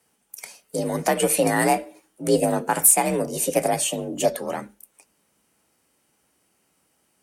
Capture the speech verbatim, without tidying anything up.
Il montaggio finale vide una parziale modifica della sceneggiatura.